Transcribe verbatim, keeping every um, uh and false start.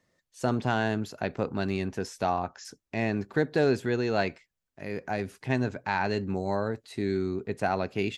Sometimes I put money into stocks, and crypto is really like, I, I've kind of added more to its allocation.